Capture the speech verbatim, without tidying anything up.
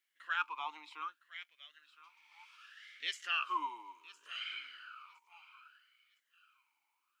Crap of Aljamain Sterling? Crap of Aljamain Sterling? It's tough. It's tough.